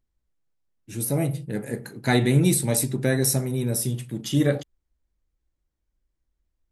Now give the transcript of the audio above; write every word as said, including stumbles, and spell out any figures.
Justamente, é, é- cai bem nisso, mas se tu pega essa menina assim, tipo, tira.